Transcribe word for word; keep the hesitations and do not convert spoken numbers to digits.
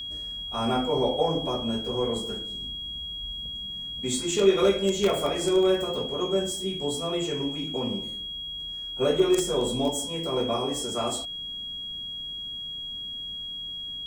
A na koho on padne, toho rozdrtí. Když slyšeli velekněží a farizeové tato podobenství, poznali, že mluví o nich. Hleděli se ho zmocnit, ale báli se zástupu.